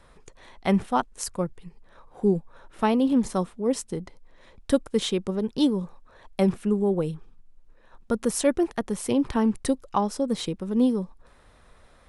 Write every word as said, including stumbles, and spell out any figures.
and fought the scorpion, who, finding himself worsted, took the shape of an eagle and flew away. But the serpent at the same time took also the shape of an eagle.